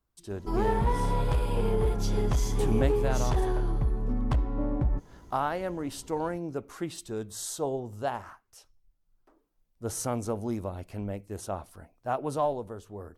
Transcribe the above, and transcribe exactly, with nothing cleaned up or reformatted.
is to make that offer. I am restoring the priesthood so that the sons of Levi can make this offering. That was Oliver's word.